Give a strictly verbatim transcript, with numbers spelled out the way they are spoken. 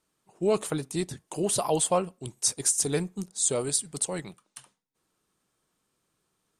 Hohe Qualität, große Auswahl und exzellenten Service überzeugen.